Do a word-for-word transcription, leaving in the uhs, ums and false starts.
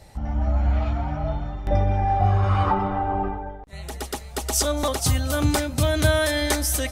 चलो चिलम बनाए